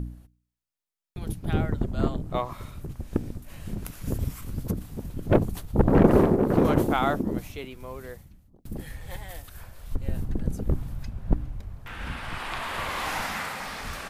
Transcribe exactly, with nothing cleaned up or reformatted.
Too much power to the belt. Oh. Too much power from a shitty motor. Yeah, that's it.